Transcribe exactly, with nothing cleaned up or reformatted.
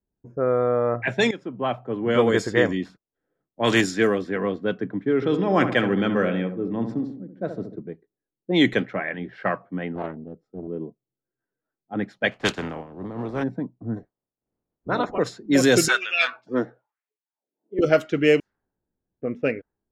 Uh, I think it's a bluff because we always see these, all these zero zeros that the computer shows. No one can remember any of this nonsense. Like, chess is too big. I think you can try any sharp main line that's a little unexpected and no one remembers anything. Then, of course, easier said than done. You have to be able to do some things.